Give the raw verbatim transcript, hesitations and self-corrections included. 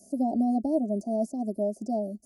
forgotten all about it until I saw the girl today.